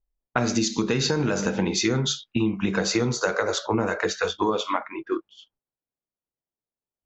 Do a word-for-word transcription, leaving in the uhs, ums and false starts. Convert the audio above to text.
Es discuteixen les definicions i implicacions de cadascuna d'aquestes dues magnituds.